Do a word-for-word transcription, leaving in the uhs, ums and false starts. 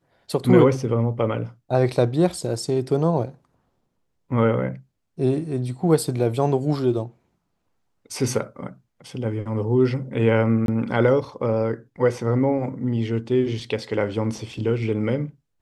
Surtout Mais euh, ouais, c'est vraiment pas mal. avec la bière, c'est assez étonnant, ouais. Ouais, ouais. Et, et du coup, ouais, c'est de la viande rouge dedans. C'est ça, ouais. C'est de la viande rouge. Et euh, alors, euh, ouais, c'est vraiment mijoter jusqu'à ce que la viande s'effiloche d'elle-même.